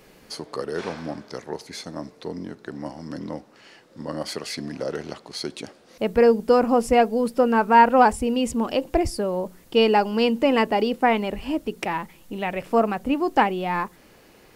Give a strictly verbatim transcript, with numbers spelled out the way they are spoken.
Azucareros, Monterroso y San Antonio, que más o menos van a ser similares las cosechas. El productor José Augusto Navarro asimismo expresó que el aumento en la tarifa energética y la reforma tributaria